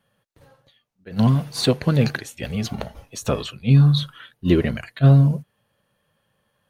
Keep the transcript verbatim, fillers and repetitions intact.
Benoit se opone al cristianismo, Estados Unidos, libre mercado.